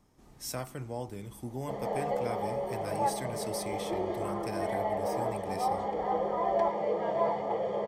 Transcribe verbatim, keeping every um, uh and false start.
Saffron Walden jugó un papel clave en la Eastern Association durante la Revolución Inglesa.